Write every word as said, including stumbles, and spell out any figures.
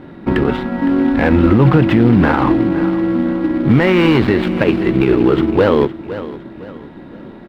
And look at you now. Maze's faith in you was well, well,